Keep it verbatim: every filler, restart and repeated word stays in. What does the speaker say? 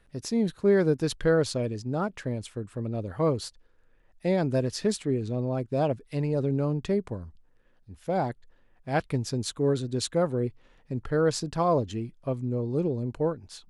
It seems clear that this parasite is not transferred from another host, and that its history is unlike that of any other known tapeworm. In fact, Atkinson scores a discovery in parasitology of no little importance.